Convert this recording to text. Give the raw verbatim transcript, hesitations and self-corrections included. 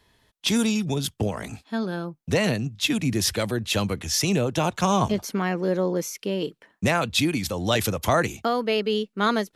Judy was boring. Hello. Then Judy discovered Chumba Casino dot com. It's my little escape. Now Judy's the life of the party. Oh, baby, mama's